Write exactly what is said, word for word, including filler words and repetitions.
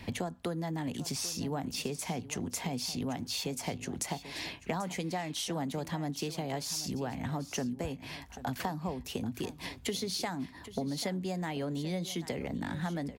就要蹲在那里一直洗碗、切菜、煮菜、洗碗、切菜、煮菜，然后全家人吃完之后，他们接下来要洗碗，然后准备呃饭后甜点，就是像我们身边啊有你认识的人啊，他们